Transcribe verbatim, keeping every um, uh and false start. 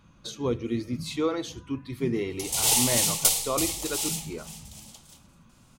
la sua giurisdizione su tutti i fedeli armeno-cattolici della Turchia.